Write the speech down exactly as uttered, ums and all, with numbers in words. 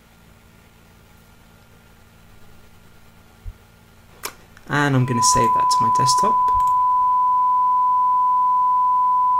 And I'm going to save that to my desktop.